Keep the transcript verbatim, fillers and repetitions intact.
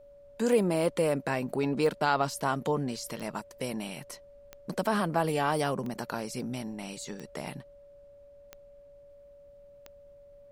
Pyrimme eteenpäin kuin virtaa vastaan ponnistelevat veneet, mutta vähän väliä ajaudumme takaisin menneisyyteen.